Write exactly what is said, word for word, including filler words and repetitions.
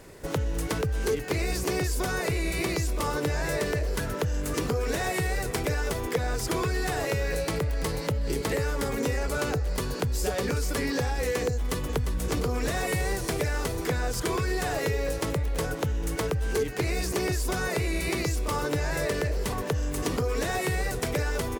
И песни свои исполняет, гуляет, Кавказ гуляет, и прямо в небо салют стреляет. Гуляет, Кавказ гуляет, и песни свои исполняет, гуляет, Кавказ.